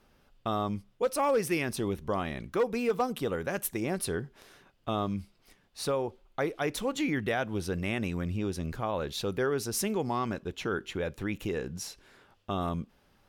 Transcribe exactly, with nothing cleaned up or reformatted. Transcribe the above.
Um, what's always the answer with Brian? Go be avuncular. That's the answer. Um, so I, I told you your dad was a nanny when he was in college. So there was a single mom at the church who had three kids. Um,